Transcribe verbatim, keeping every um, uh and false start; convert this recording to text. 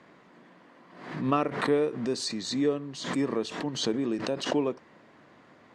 Marca decisions i responsabilitats col·lectives.